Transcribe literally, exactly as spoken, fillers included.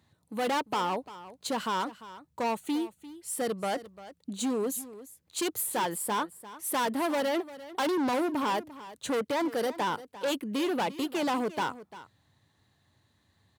वडापाव, चहा, कॉफी, सरबत, juice, chips, salsa, साधा वरण आणि मऊ भात छोट्यांकरता एक दीड वाटी केला होता.